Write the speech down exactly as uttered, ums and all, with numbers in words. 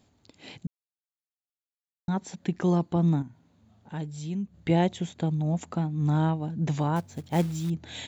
двенадцатый клапана один пять установка нава двадцать один